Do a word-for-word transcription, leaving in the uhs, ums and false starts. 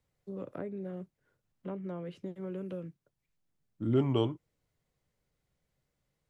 So eigener Landname. Ich nehme London. London.